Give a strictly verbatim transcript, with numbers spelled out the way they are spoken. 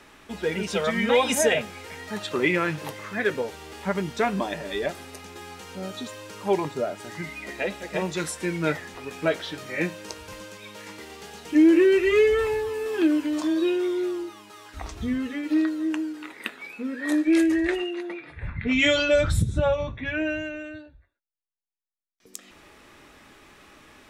These are amazing! Actually, I'm incredible. Haven't done my hair yet. Uh, just hold on to that a second. Okay, okay. I'll just in the reflection here. You look so good.